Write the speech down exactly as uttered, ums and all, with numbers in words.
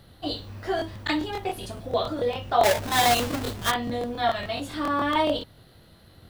คืออันที่มันเป็นสีชมพูก็คือเลขโต๊ะไงคุณอีกอันนึงอ่ะมันไม่ใช่